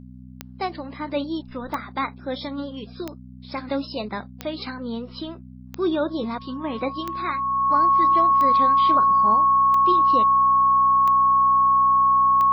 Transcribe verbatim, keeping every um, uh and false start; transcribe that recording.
但从他的衣着打扮和声音语速上都显得非常年轻，不由引来评委的惊叹。王子终自称是网红，并且